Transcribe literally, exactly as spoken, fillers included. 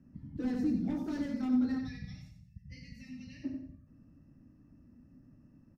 तो ऐसी बहुत सारे एग्जाम्पल है हमारे पास। एक एग्जाम्पल है